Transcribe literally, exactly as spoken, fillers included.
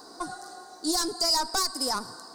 y ante la patria.